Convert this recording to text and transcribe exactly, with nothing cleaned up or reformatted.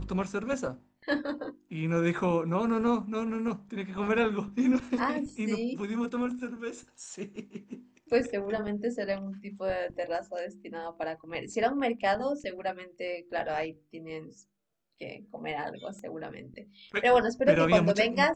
tomar cerveza. Y nos dijo, no, no, no, no, no, no, tienes que comer algo. Y no, Ah, y no sí. pudimos tomar cerveza. Sí. Pues seguramente será un tipo de terraza destinada para comer. Si era un mercado, seguramente, claro, ahí tienes que comer algo, seguramente. Pe- Pero bueno, espero Pero que había cuando mucha, vengas